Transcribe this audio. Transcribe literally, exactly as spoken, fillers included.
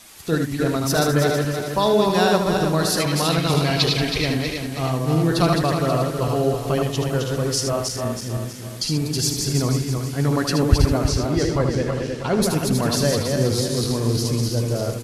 thirty p.m. on Saturday. Following that up with the Marseille Monaco match at three p.m. Uh, when we were talking about the, the whole financial fair play stuff, and, and teams just, you know, you know, I know Martino pointed out Sevilla quite a bit. I was thinking Marseille was, was one of those teams that. Uh,